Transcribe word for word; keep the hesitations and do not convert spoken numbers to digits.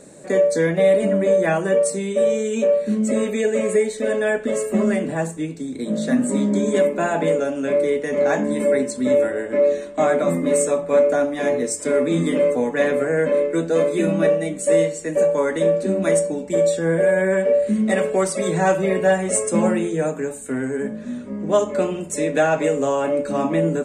Journey in reality. Civilization are peaceful and has beauty. Ancient city of Babylon located at Euphrates River. Heart of Mesopotamia, history and forever. Root of human existence according to my school teacher. And of course we have here the historiographer. Welcome to Babylon, come and look.